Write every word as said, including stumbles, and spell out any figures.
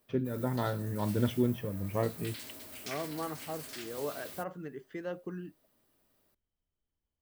شيلني قال لها احنا ما عندناش ونش ولا مش عارف ايه. اه بمعنى حرفي. هو تعرف ان الافيه ده كل